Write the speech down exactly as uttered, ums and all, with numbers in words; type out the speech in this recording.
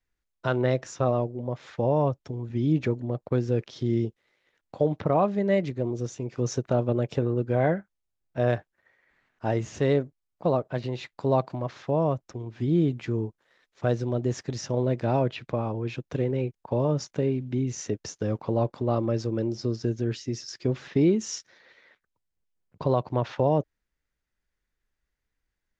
anexa lá alguma foto, um vídeo, alguma coisa que comprove, né? Digamos assim, que você estava naquele lugar. É, aí você coloca, a gente coloca uma foto, um vídeo, faz uma descrição legal, tipo, ah, hoje eu treinei costa e bíceps, daí eu coloco lá mais ou menos os exercícios que eu fiz, coloco uma foto